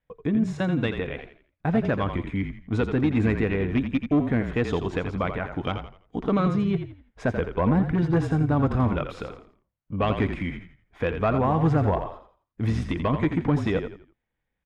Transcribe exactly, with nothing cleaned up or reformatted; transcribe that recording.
une scène d'intérêt. Avec la banque Q, vous obtenez des intérêts élevés et aucun frais sur vos services bancaires courants. Autrement dit, ça fait pas mal plus de scènes dans votre enveloppe, ça. Banque Q, faites valoir vos avoirs. Visitez banque q point c a.